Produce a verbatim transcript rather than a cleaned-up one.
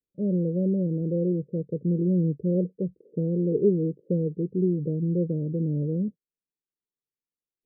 Elva månader orsakat miljontals dödsfall och outsägligt lidande världen över.